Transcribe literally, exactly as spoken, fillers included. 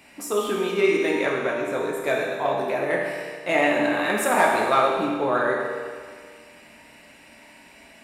Social media, you think everybody's always got it all together, and I'm so happy a lot of people are